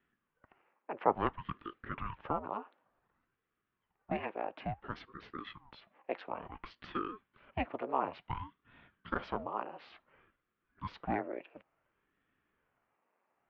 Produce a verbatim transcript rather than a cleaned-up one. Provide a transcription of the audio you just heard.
And for represent the Goodyear formula, we have our two presuppositions, x one and x two, equal to minus b, plus or minus the square root of